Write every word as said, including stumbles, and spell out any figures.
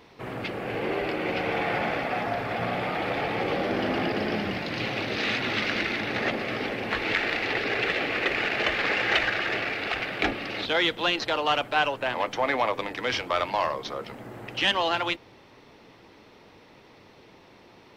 Sir, your plane's got a lot of battle damage. I want twenty-one of them in commission by tomorrow, Sergeant. General, how do we...